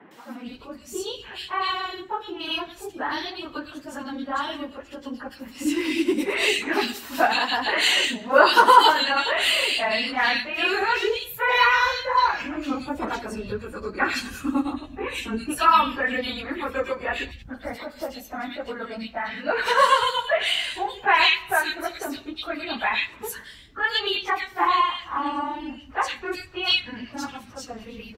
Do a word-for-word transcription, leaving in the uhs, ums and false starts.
Sì, eh, poi mi è bene, io poi qualcosa da mangiare, vi ho portato un caffè. Sì, caffè, buono, eh, niente, io ero disperata. Non ho fatto la casa del fotocopiato, non si comprano i libri fotocopiati. Ok, questo è giustamente quello che intendo. Un pezzo, questo è un piccolino pezzo, con i caffè, um, da tutti, sono passata lì.